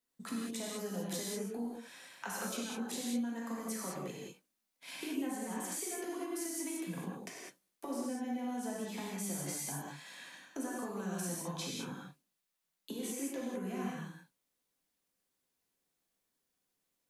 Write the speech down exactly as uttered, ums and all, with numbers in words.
přirozenou přezivku a s očima upřenýma na konec chodby. Jedna z nás si na to bude muset zvyknout. Poznamenala zadýchaně Celesta. Zakoulela jsem očima. Jestli to budu já,